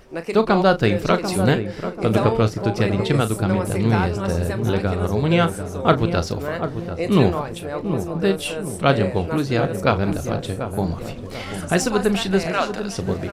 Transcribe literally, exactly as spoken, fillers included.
Deocamdată, infracțiune, pentru că prostituția din ce mi-aduc aminte nu este legală în România, ar putea să o facă. Nu o face. Nu. Deci, tragem concluzia că avem de-a face cu o mafie. Hai să vedem și despre altele să vorbim.